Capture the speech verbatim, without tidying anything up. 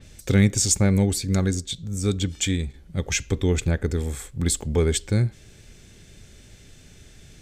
Страните с най-много сигнали за, за джебчии, ако ще пътуваш някъде в близко бъдеще.